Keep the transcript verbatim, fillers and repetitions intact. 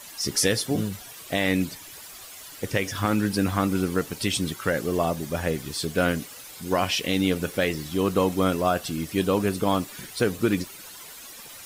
successful. Mm. And it takes hundreds and hundreds of repetitions to create reliable behavior. So don't rush any of the phases. Your dog won't lie to you. If your dog has gone, so good example,